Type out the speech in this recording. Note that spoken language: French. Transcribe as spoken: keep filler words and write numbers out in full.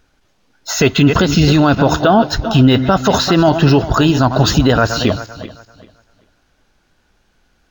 C'est une précision importante qui n'est pas forcément toujours prise en considération.